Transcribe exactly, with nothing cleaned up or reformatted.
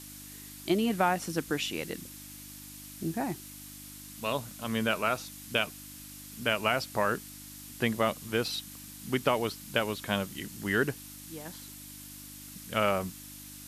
Any advice is appreciated. Okay. Well, I mean, that last that that last part, think about this, we thought was that was kind of weird. Yes. Uh,